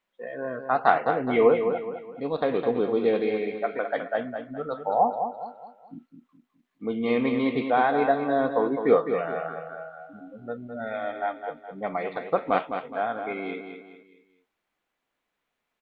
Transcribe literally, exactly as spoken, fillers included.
sẽ sa thải rất là nhiều đấy. Nếu mà thay đổi công việc bây giờ thì chắc là cạnh tranh đánh rất là khó. Mình mình thì ca đi đang ờ, có ý tưởng là đang ờ, làm kiểu nhà máy sản xuất mà, thành ra là cái